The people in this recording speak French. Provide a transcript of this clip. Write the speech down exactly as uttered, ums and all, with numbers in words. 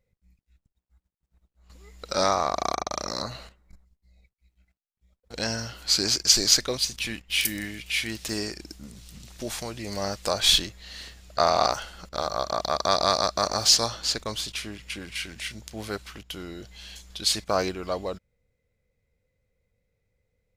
Ah, hein, c'est c'est- c'est comme si tu, tu, tu étais profondément attaché à, à, à, à, à, à- à ça. C'est comme si tu, tu, tu, tu ne pouvais plus te, te séparer de la boîte.